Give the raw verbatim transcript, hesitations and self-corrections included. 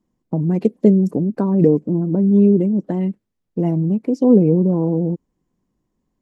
phòng marketing cũng coi được ờ, bao nhiêu để người ta làm mấy cái số liệu đồ